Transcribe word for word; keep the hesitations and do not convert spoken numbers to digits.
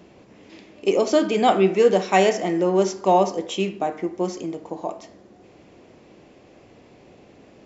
It also did not reveal the highest and lowest scores achieved by pupils in the cohort